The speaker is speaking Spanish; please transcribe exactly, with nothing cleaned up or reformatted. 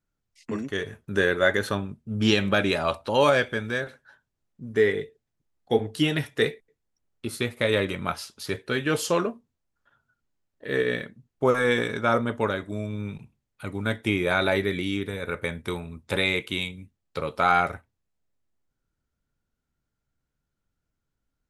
Mm. porque de verdad que son bien variados. Todo va a depender de con quién esté y si es que hay alguien más. Si estoy yo solo, eh, puede darme por algún, alguna actividad al aire libre, de repente un trekking, trotar.